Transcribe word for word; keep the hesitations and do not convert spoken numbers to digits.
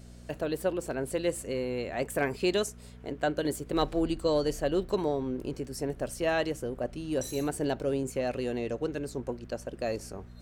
establecer los aranceles eh, a extranjeros, en tanto en el sistema público de salud como instituciones terciarias, educativas y demás en la provincia de Río Negro. Cuéntanos un poquito acerca de eso.